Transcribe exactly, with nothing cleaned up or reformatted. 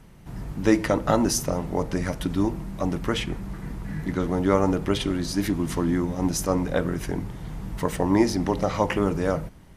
They can understand what they have to do under pressure, because when you are under pressure, it's difficult for you to understand everything. For, for me, it's important how clever they are.